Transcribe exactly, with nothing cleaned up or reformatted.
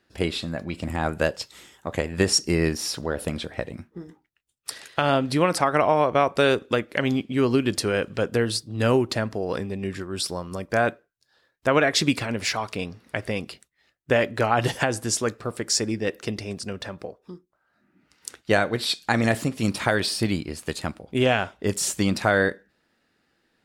patient that we can have that, okay, this is where things are heading. Um, do you want to talk at all about the, like, I mean, you alluded to it, but there's no temple in the New Jerusalem. Like that, that would actually be kind of shocking, I think, that God has this like perfect city that contains no temple. Yeah, which, I mean, I think the entire city is the temple. Yeah. It's the entire,